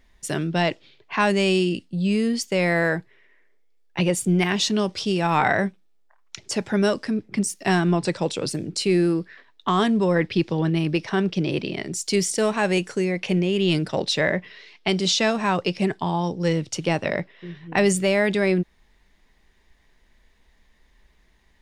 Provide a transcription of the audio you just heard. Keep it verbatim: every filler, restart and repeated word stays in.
but how they use their, I guess, national P R to promote com- uh, multiculturalism, to onboard people when they become Canadians, to still have a clear Canadian culture, and to show how it can all live together. Mm-hmm. I was there during